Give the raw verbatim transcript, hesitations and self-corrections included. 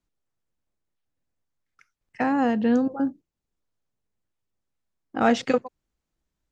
Caramba, eu acho que eu vou.